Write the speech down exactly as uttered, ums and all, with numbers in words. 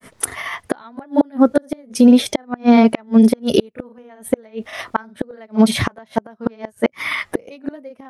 তো আমার মনে হতো যে জিনিসটা মানে কেমন জানি এঁটো হয়ে আছে লাইক মাংসগুলা কেমন সাদা, সাদা হয়ে আছে। তো এগুলো দেখে